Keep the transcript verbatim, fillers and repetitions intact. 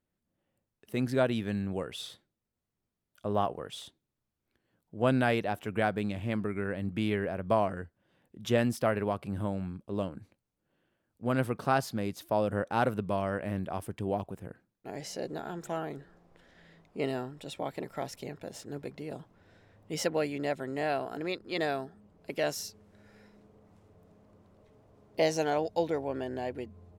things got even worse. A lot worse. One night after grabbing a hamburger and beer at a bar, Jen started walking home alone. One of her classmates followed her out of the bar and offered to walk with her. I said, no, I'm fine. You know, just walking across campus, no big deal. He said, well, you never know. And I mean, you know, I guess as an older woman, I would